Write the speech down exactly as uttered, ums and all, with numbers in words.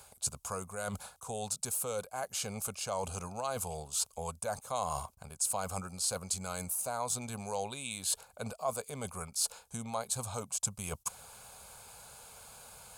to the program called Deferred Action for Childhood Arrivals, or DACAR, and its five hundred seventy-nine thousand enrollees and other immigrants who might have hoped to be a